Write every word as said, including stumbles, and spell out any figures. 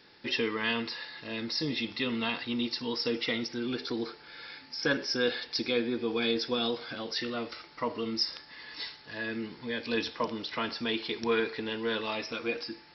around. Um, as soon as you've done that, you need to also change the little sensor to go the other way as well, else you'll have problems. Um, we had loads of problems trying to make it work, and then realised that we had to